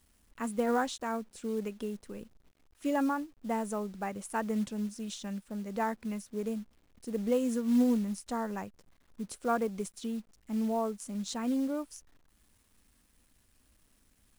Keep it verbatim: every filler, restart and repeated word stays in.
as they rushed out through the gateway. Philammon, dazzled by the sudden transition from the darkness within to the blaze of moon and starlight, which flooded the street and walls and shining roofs,